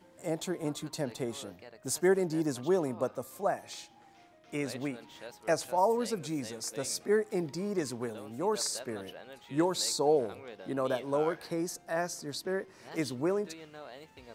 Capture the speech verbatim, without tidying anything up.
enter into temptation. The spirit indeed is willing, but the flesh is weak. As followers of Jesus, the spirit indeed is willing. Your spirit, your soul, you know, that lowercase s, your spirit is willing to